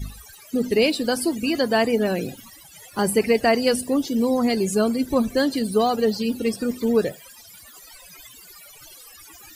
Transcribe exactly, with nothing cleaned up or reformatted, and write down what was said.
no trecho da subida da Ariranha. As secretarias continuam realizando importantes obras de infraestrutura.